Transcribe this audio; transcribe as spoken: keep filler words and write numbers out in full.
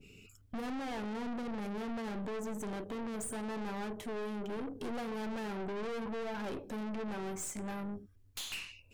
Nyama ya ng'ombe na nyama ya mbuzi zinapendwa sana na watu wengi, ila nyama ya nguruwe huwa haipendwi na Waislamu.